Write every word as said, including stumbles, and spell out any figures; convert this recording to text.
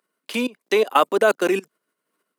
की ते आपदा करील